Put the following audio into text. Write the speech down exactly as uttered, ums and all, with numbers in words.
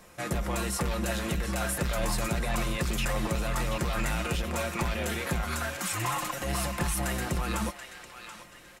Это поле силы, даже не пытаться стыкать все ногами, нет ничего, глаза в его главное оружие, плывет море в веках. Это все по своей на поле.